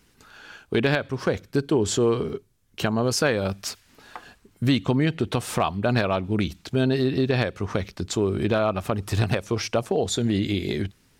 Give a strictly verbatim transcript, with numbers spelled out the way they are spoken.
Och i det här projektet då så kan man väl säga att vi kommer ju inte ta fram den här algoritmen i, i det här projektet, så i, det, i alla fall inte den här första fasen vi är.